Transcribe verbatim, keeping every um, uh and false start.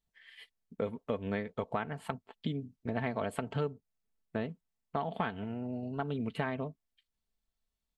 ở ở người ở quán là xăng kim, người ta hay gọi là xăng thơm đấy, nó cũng khoảng năm nghìn một chai thôi.